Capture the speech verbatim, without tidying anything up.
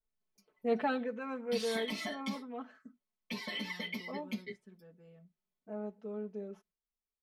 Ya kanka deme böyle ya. İşine vurma. Yani doğru böyledir bebeğim. Evet doğru diyorsun.